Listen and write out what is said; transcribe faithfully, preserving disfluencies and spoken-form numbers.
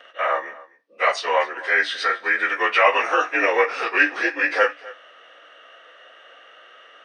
Um, that's no longer the case. She said, we did a good job on her, you know, we, we, we kept